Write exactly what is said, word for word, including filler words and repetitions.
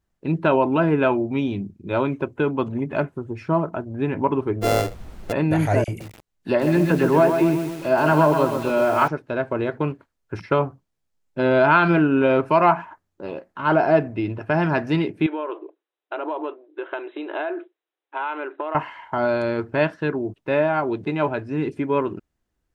انت والله لو مين لو انت بتقبض مية ألف في الشهر هتديني برضه في الجواز. لأن ده انت حقيقي. لأن انت دلوقتي، آه، أنا بقبض عشرة آلاف وليكن في الشهر. آه، هعمل آه، فرح آه، على قدي، انت فاهم، هتزنق فيه برضه. انا بقبض خمسين الف، هعمل فرح آه، فاخر وبتاع والدنيا، وهتزنق فيه برضه.